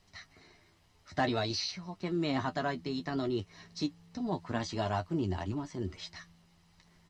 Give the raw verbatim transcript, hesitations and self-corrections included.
二人は一生懸命働いていたのに、ちっとも暮らしが楽になりませんでした。